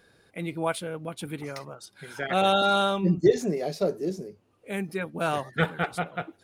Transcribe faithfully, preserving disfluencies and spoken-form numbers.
and you can watch a watch a video of us. Exactly. Um, and Disney, I saw Disney. And uh, well,